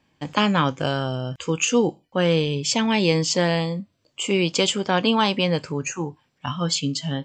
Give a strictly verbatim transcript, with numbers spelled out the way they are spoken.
大脑的突触会向外延伸，去接触到另外一边的突触，然后形成